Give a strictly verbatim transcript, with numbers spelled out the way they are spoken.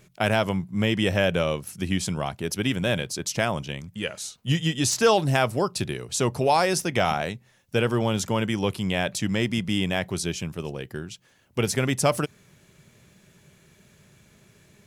I'd have them maybe ahead of the Houston Rockets, but even then, it's it's challenging. Yes. You, you you still have work to do. So Kawhi is the guy that everyone is going to be looking at to maybe be an acquisition for the Lakers, but it's going to be tougher.